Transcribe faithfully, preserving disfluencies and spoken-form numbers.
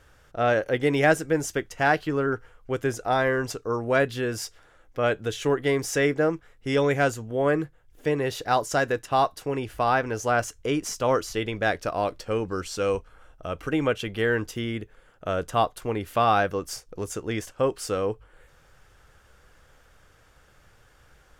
Uh, again, he hasn't been spectacular with his irons or wedges, but the short game saved him. He only has one finish outside the top twenty-five in his last eight starts dating back to October, so uh, pretty much a guaranteed uh, top twenty-five. Let's let's at least hope so.